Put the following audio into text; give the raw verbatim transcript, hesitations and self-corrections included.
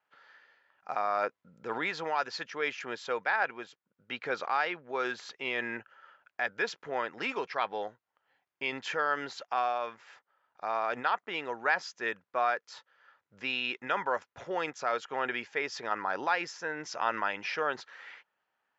Uh, the reason why the situation was so bad was because I was in, at this point, legal trouble in terms of uh, not being arrested, but the number of points I was going to be facing on my license, on my insurance.